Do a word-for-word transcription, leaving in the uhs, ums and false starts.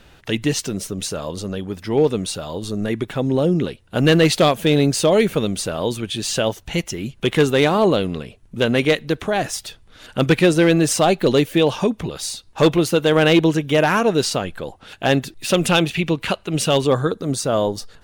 They distance themselves and they withdraw themselves and they become lonely. And then they start feeling sorry for themselves, which is self-pity, because they are lonely. Then they get depressed. And because they're in this cycle, they feel hopeless. Hopeless that they're unable to get out of the cycle. And sometimes people cut themselves or hurt themselves